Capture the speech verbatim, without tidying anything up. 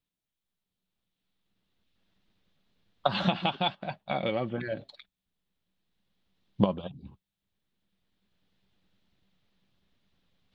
Vabbè. Vabbè.